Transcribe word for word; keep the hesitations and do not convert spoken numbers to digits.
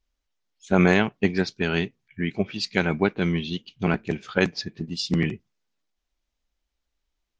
Sa mère, exaspérée, lui confisqua la boîte à musique dans laquelle Fred s'était dissimulé.